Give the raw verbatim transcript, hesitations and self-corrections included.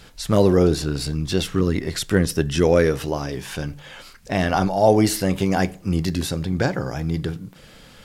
smell the roses and just really experience the joy of life. And and I'm always thinking I need to do something better. I need to